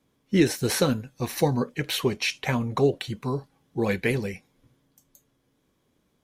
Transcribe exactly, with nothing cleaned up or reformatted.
He is the son of former Ipswich Town goalkeeper Roy Bailey.